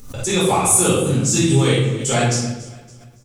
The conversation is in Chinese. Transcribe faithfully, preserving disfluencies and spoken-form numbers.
这个发色是因为专辑